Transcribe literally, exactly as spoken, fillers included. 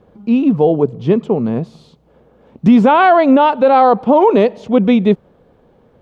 evil with gentleness, desiring not that our opponents would be defeated,